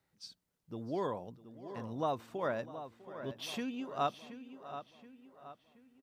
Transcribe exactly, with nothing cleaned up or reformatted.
the world, and love for it will chew you up